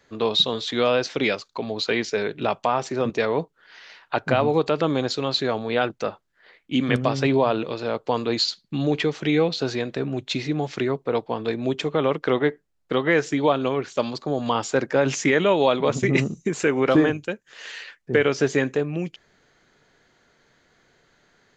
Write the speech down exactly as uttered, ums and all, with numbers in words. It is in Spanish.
Cuando son ciudades frías, como usted dice, La Paz y Santiago. Acá Ujú. Bogotá también es una ciudad muy alta y me pasa Mm, igual, o sea, cuando hay s- mucho frío se siente muchísimo frío, pero cuando hay mucho calor creo que creo que es igual, ¿no? Estamos como más cerca del cielo o algo así, ujú. Sí, seguramente, sí. pero se siente mucho